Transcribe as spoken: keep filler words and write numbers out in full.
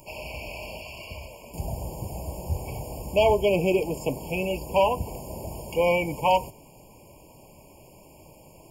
Now we're going to hit it with some painter's caulk. Go ahead and caulk